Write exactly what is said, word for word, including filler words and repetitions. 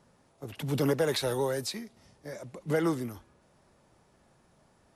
που τον επέλεξα εγώ έτσι, βελούδινο.